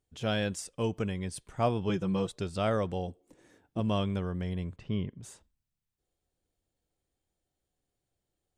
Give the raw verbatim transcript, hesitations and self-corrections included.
Giants' opening is probably the most desirable among the remaining teams.